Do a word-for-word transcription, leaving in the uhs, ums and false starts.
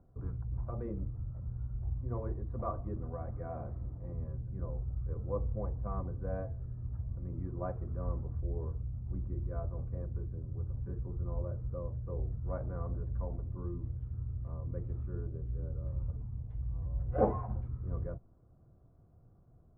I mean, you know, it's about getting the right guys, and you know, at what point in time is that? I mean, you'd like it done before we get guys on campus and with officials and all that stuff. So right now, I'm just combing through, uh, making sure that that uh, uh, you know, got.